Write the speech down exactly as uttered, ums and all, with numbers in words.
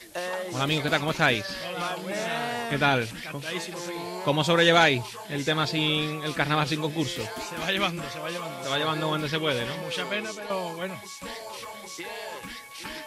Hola amigos, ¿qué tal? ¿Cómo estáis? Hola, ¿qué tal? ¿Cómo sobrelleváis el tema sin el carnaval sin concurso? Se va llevando, se va llevando. Se va llevando cuando se puede, ¿no? Mucha pena, pero bueno.